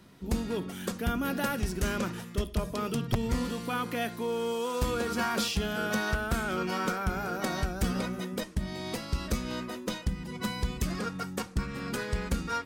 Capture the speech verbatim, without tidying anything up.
Google, cama da desgrama, tô topando tudo, qualquer coisa chama.